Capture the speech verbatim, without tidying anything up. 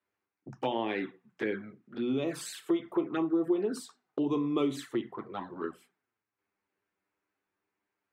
by the less frequent number of winners or the most frequent number of